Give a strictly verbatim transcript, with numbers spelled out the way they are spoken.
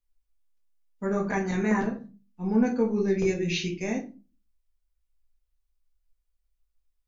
Però Canyamel, amb una cabuderia de xiquet...